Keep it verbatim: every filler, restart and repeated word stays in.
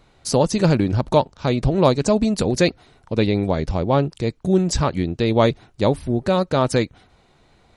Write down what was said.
所指嘅係聯合國系統內嘅周邊組織。我哋認為台灣嘅觀察員地位有附加價值。